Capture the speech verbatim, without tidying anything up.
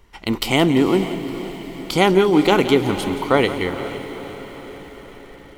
And Cam Newton? Cam Newton, we got to give him some credit here.